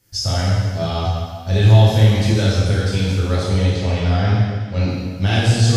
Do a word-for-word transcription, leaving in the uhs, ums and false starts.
Sign. Uh, I did Hall of Fame in two thousand thirteen for WrestleMania twenty-nine when Madison